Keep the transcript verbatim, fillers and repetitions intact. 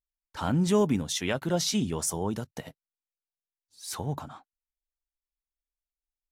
誕生日の主役らしい装いだって。そうかな。